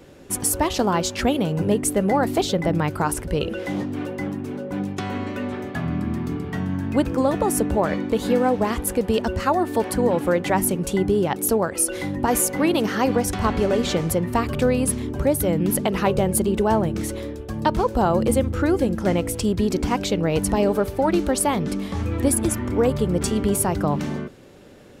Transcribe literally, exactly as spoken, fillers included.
Specialized training makes them more efficient than microscopy. With global support, the HERO rats could be a powerful tool for addressing T B at source by screening high-risk populations in factories, prisons, and high-density dwellings. Apopo is improving clinics' T B detection rates by over forty percent. This is breaking the T B cycle.